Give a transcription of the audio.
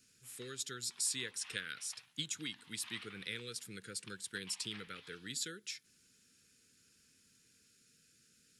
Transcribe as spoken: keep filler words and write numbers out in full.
Forrester's C X Cast. Each week, we speak with an analyst from the customer experience team about their research,